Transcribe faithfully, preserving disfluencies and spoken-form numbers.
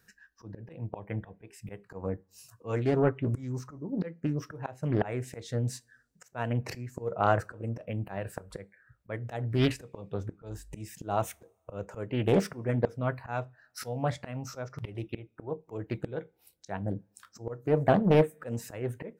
so that the important topics get covered. Earlier, what we used to do, that we used to have some live sessions spanning three, four hours covering the entire subject. But that beats the purpose, because these last uh, thirty days, student does not have so much time to have to dedicate to a particular channel. So what we have done, we have concised it